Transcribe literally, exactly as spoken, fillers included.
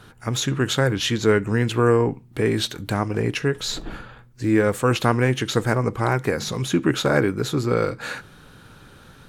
I'm super excited. She's a Greensboro-based dominatrix, the uh, first dominatrix I've had on the podcast, so I'm super excited. This was a